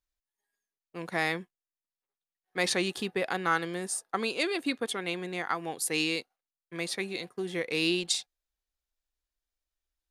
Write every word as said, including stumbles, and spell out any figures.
Okay. Make sure you keep it anonymous. I mean, even if you put your name in there, I won't say it. Make sure you include your age.